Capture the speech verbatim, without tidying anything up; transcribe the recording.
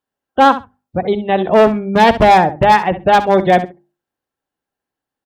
فإن الأمة تأثم جميعا